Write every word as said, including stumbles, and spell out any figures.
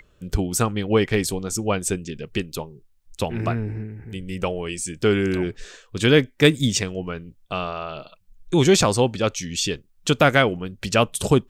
图上面，我也可以说那是万圣节的变装装扮。嗯、你你懂我意思？对对对对，我觉得跟以前我们呃，我觉得小时候比较局限，就大概我们比较会